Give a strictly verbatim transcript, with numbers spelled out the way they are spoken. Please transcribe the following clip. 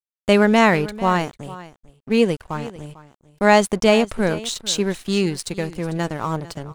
They were married quietly, really quietly, for as the day approached, she refused to go through another Oniton.